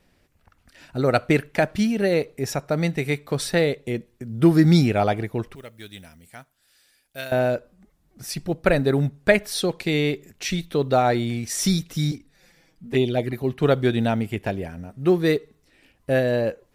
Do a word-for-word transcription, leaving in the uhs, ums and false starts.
Allora, per capire esattamente che cos'è e dove mira l'agricoltura biodinamica, eh, si può prendere un pezzo che cito dai siti dell'agricoltura biodinamica italiana, dove eh,